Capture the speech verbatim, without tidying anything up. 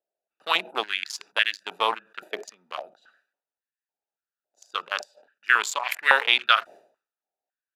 point release that is devoted to fixing bugs. So that's Jira Software eight point